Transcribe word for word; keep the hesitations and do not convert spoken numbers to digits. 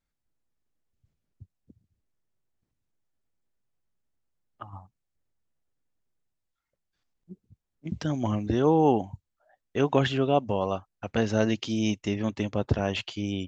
Ah, então, mano, eu, eu gosto de jogar bola. Apesar de que teve um tempo atrás que